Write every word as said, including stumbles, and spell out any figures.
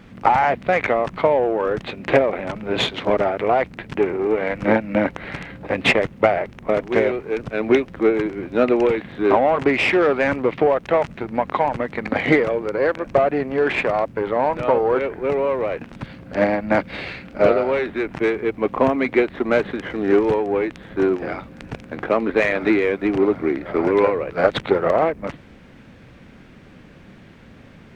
I think I'll call Wirtz and tell him this is what I'd like to do, and then uh, and check back. But we'll, uh, and we'll, uh, in other words, uh, I want to be sure then before I talk to McCormick and the Hill that everybody in your shop is on no, board. We're, we're all right. And uh, otherwise, uh, if if McCormick gets a message from you or waits, uh, yeah. and comes Andy, Andy will agree. So uh, we're all right. That's good. All right.